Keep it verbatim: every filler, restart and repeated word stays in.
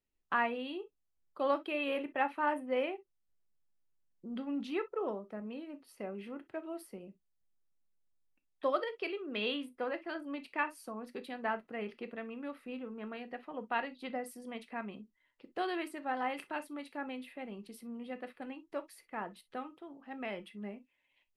Aí coloquei ele para fazer de um dia pro outro, amiga do céu, juro pra você. Todo aquele mês, todas aquelas medicações que eu tinha dado pra ele, que pra mim, meu filho, minha mãe até falou, para de dar esses medicamentos. Que toda vez que você vai lá, eles passam um medicamento diferente. Esse menino já tá ficando intoxicado de tanto remédio, né?